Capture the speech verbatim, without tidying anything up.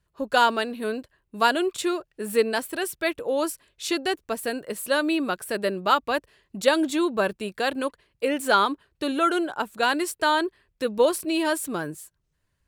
حکامن ہُنٛد ونُن چھُ زِ نصرس پٮ۪ٹھ اوس شدت پسند اسلٲمی مقصدن باپتھ جنگجوٗ بھرتی کرنُک الزام تہٕ لوٚڑُن افغانستان تہٕ بوسنیاہس منٛز۔